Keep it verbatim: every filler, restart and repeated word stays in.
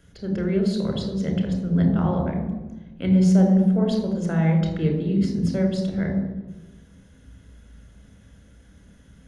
to the real source of his interest in Linda Oliver, and his sudden forceful desire to be of use and service to her.